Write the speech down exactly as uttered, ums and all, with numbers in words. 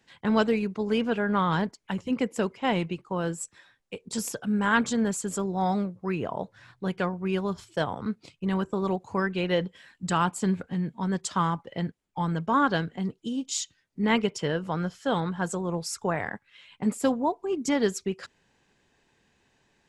And whether you believe it or not, I think it's okay, because it, just imagine this as a long reel, like a reel of film, you know, with the little corrugated dots in, in, on the top and on the bottom, and each negative on the film has a little square. And so what we did is we